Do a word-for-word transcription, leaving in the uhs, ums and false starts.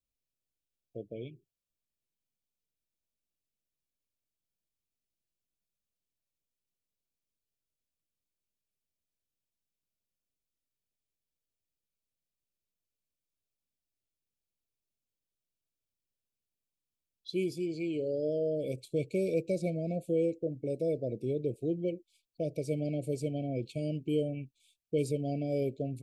Ok, sí, sí, sí, yo, es es que esta semana fue completa de partidos de fútbol, o sea, esta semana fue semana de Champions, fue semana de